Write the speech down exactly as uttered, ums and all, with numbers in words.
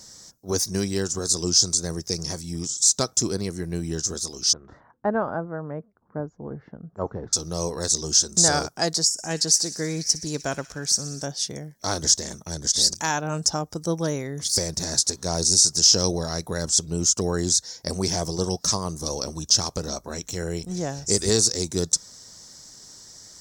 with New Year's resolutions and everything, have you stuck to any of your New Year's resolutions? I don't ever make resolutions. Okay, so no resolutions. No, so I just I just agree to be a better person this year. I understand. I understand. Just add on top of the layers. Fantastic, guys. This is the show where I grab some news stories and we have a little convo and we chop it up, right, Carrie? Yes. It is a good.